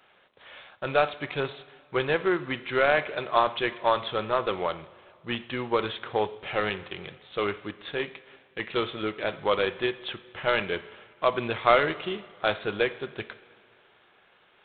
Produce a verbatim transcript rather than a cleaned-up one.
And that's because whenever we drag an object onto another one, we do what is called parenting it. So if we take a closer look at what I did to parent it, up in the hierarchy, I selected the